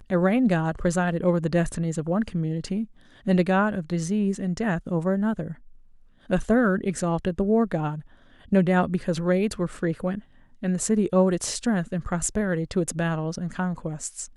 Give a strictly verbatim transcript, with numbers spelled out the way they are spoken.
A rain god presided over the destinies of one community, and a god of disease and death over another. A third exalted the war god, no doubt because raids were frequent, and the city owed its strength and prosperity to its battles and conquests.